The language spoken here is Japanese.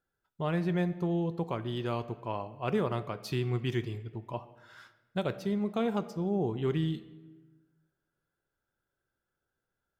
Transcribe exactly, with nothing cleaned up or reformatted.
マネジメントとかリーダーとか、あるいはなんかチームビルディングとか、なんかチーム開発をより